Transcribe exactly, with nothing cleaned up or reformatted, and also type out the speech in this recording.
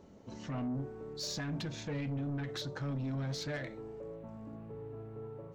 from Santa Fe, New Mexico, U S A.